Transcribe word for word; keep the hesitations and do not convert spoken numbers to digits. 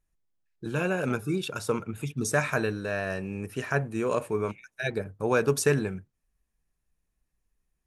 لا لا، مفيش اصلا، مفيش مساحة لل ان في حد يقف ويبقى معاه حاجة، هو يا دوب سلم.